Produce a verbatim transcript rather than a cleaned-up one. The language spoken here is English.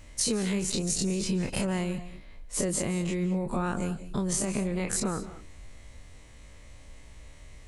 Stuart Hastings to meet him at Calais, said Sir Andrew more quietly, on the second of next month.